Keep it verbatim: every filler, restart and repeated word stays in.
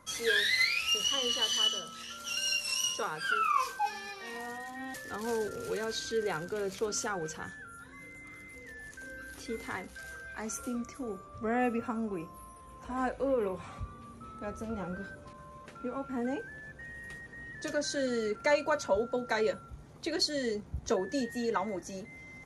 也你看一下它的爪子。然后我要吃两个做下午茶。Tea time, I think too. Very hungry. 太饿了，要蒸两个。You open it? 这个是雞骨草煲雞啊，这个是走地鸡、老母鸡。